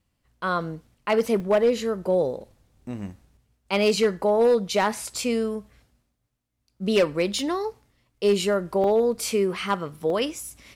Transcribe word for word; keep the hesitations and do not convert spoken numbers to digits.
Um, I would say, what is your goal? Mm-hmm. And is your goal just to be original? Is your goal to have a voice?